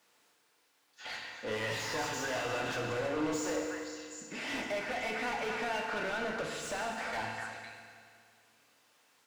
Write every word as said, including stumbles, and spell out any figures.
עכשיו זה, אז אנחנו בואי לנו נושא. איך הקורונה תופסה אותך?